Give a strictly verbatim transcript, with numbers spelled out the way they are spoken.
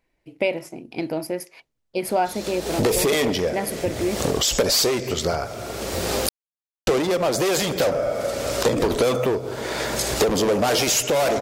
dispersen. Entonces, eso hace que de pronto defende la supervivencia. Os preceitos da teoria, mas desde então tem, portanto, temos uma imagem histórica